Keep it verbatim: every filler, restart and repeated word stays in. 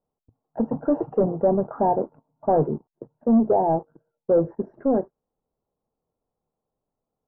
As a Christian Democratic Party, Senegal was historically